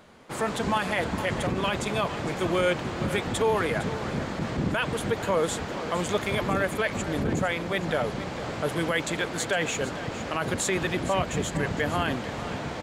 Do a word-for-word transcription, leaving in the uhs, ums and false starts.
The front of my head kept on lighting up with the word Victoria. That was because I was looking at my reflection in the train window as we waited at the station, and I could see the departure strip behind.